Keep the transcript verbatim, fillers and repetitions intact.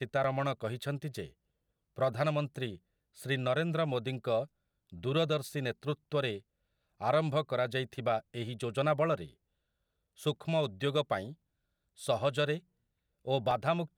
ସୀତାରମଣ କହିଛନ୍ତି ଯେ ପ୍ରଧାନମନ୍ତ୍ରୀ ଶ୍ରୀ ନରେନ୍ଦ୍ର ମୋଦୀଙ୍କ ଦୂରଦର୍ଶୀ ନେତୃତ୍ୱରେ ଆରମ୍ଭ କରାଯାଇଥିବା ଏହି ଯୋଜନା ବଳରେ ସୂକ୍ଷ୍ମ ଉଦ୍ୟୋଗ ପାଇଁ ସହଜରେ ଓ ବାଧାମୁକ୍ତ